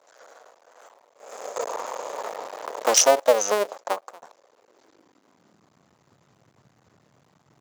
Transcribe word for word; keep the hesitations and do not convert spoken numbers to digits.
Пошел ты в жопу пока.